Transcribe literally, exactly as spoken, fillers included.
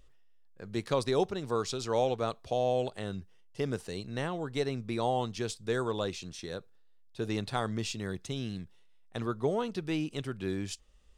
because the opening verses are all about Paul and Timothy. Now we're getting beyond just their relationship to the entire missionary team, and we're going to be introduced